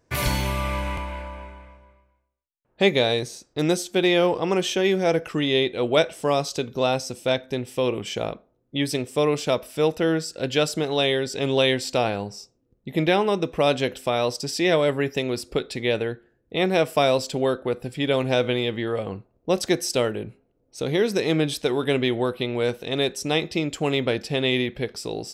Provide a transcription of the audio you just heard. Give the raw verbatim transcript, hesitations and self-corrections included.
Hey guys, in this video I'm going to show you how to create a wet frosted glass effect in Photoshop using Photoshop filters, adjustment layers, and layer styles. You can download the project files to see how everything was put together and have files to work with if you don't have any of your own. Let's get started. So here's the image that we're going to be working with, and it's nineteen twenty by ten eighty pixels.